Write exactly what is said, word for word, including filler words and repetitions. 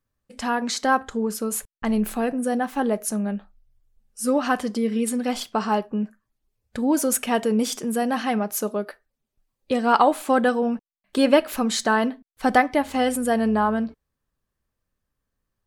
Tagen starb Drusus an den Folgen seiner Verletzungen. So hatte die Riesin recht behalten. Drusus kehrte nicht in seine Heimat zurück. Ihrer Aufforderung, geh weg vom Stein, verdankt der Felsen seinen Namen